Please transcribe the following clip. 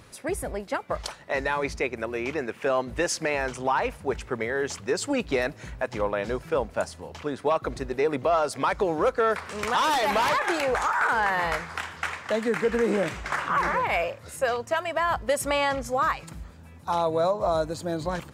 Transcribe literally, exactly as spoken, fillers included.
recently Jumper. And now he's taking the lead in the film This Man's Life, which premieres this weekend at the Orlando Film Festival. Please welcome to the Daily Buzz, Michael Rooker. Nice Hi, to Mike. have you on. Thank you. Good to be here. All right. So tell me about This Man's Life. Uh, well, uh, This Man's Life